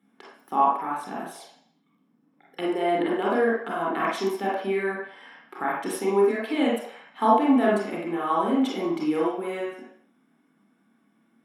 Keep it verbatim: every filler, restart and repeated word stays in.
thought process. And then another um, action step here, practicing with your kids, helping them to acknowledge and deal with